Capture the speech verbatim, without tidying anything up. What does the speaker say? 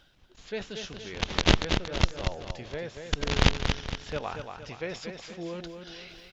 tivesse a chover, tivesse a dar sol, tivesse, sei lá, tivesse o que for,